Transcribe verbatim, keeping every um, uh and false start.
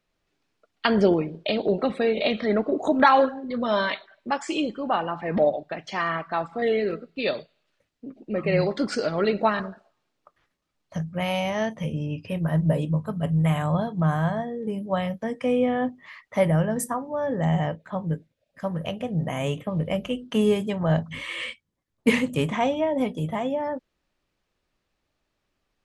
Ăn rồi, em uống cà phê em thấy nó cũng không đau, nhưng mà bác sĩ thì cứ bảo là phải bỏ cả trà, cà phê rồi các kiểu. Mấy cái đấy có thực sự là nó liên quan không? Thật ra á, thì khi mà em bị một cái bệnh nào á, mà liên quan tới cái á, thay đổi lối sống á, là không được không được ăn cái này, không được ăn cái kia, nhưng mà chị thấy á, theo chị thấy á,